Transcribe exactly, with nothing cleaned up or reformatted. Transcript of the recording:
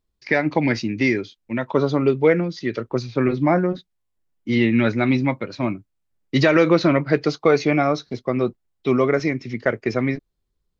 quedan como escindidos. Una cosa son los buenos y otra cosa son los malos y no es la misma persona. Y ya luego son objetos cohesionados, que es cuando tú logras identificar que esa misma